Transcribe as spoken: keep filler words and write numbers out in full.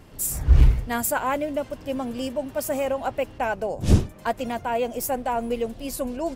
Nasa anim na put limang libong pasaherong apektado at tinatayang isandaang milyong pisong lugi